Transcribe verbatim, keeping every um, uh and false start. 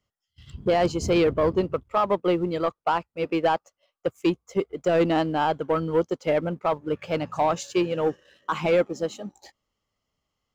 Yeah, as you say, you're building, but probably when you look back, maybe that defeat to, down in uh, the Burn Road determined probably kind of cost you, you know, a higher position.